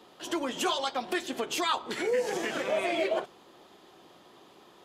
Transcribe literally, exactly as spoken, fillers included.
Still his jaw like I'm fishing for trout.